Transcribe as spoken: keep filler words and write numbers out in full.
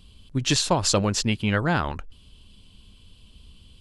We just saw someone sneaking around.